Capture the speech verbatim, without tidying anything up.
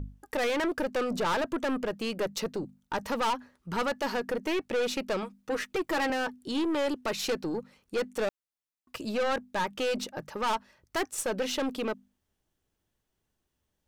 क्रयणं कृतं जालपुटं प्रति गच्छतु अथवा भवतः कृते प्रेषितं पुष्टिकरण ईमेल् पश्यतु यत्र योर पैकेज अथवा तत्सदृशं किमपि